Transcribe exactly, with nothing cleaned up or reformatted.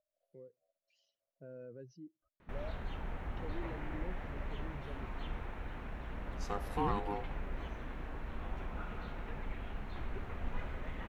Ouais. Euh, vas-y. Là, quel est l'animal qui ne termine jamais? C'est un frein à un